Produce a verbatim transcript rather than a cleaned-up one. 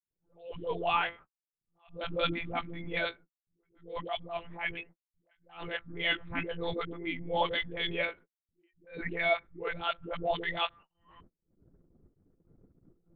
I don't know why. Somebody something else. For a long having. I'm a man handed over to me more than ten years. Here, we're not supporting us.